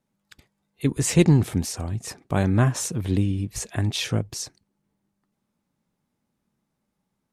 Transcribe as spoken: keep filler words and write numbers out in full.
It was hidden from sight by a mass of leaves and shrubs.